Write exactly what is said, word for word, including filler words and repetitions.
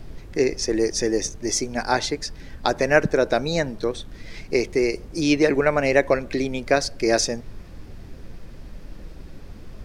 eh, se, le, se les designa AYEX, a tener tratamientos este, y de alguna manera con clínicas que hacen